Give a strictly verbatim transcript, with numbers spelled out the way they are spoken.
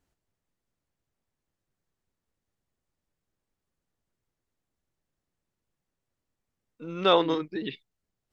Não, não entendi.